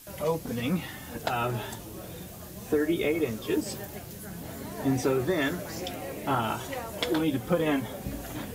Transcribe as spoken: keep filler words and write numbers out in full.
opening of thirty-eight inches, and so then uh, we'll need to put in